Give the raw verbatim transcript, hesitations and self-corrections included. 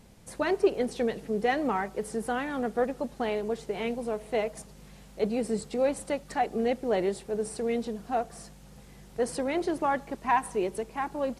Swente instrument from Denmark. It's designed on a vertical plane in which the angles are fixed. It uses joystick-type manipulators for the syringe and hooks. The syringe is large capacity. It's a capillary